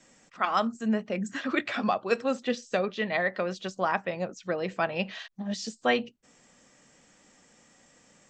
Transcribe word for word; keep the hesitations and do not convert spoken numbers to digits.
prompts and the things that I would come up with was just so generic. I was just laughing. It was really funny. I was just like,